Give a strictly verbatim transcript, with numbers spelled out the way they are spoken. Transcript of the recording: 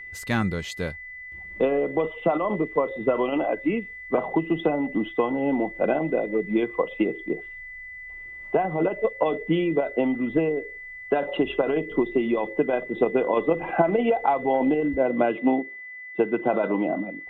اسکن داشته. با سلام به فارسی زبانان عزیز و خصوصا دوستان محترم در رادیو فارسی اس بی اس. در حالت عادی و امروزه در کشورهای توسعه یافته و اقتصاد آزاد همه عوامل در مجموع ضد تورمی عمل می‌کنند.